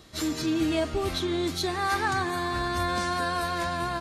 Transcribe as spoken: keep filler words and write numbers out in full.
自己也不知道。